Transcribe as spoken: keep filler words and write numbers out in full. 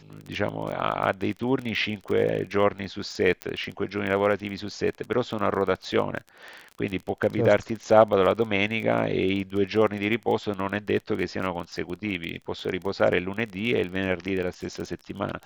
diciamo, ha dei turni cinque giorni su sette, cinque giorni lavorativi su sette, però sono a rotazione, quindi può capitarti il sabato, la domenica, e i due giorni di riposo non è detto che siano consecutivi, posso riposare il lunedì e il venerdì della stessa settimana.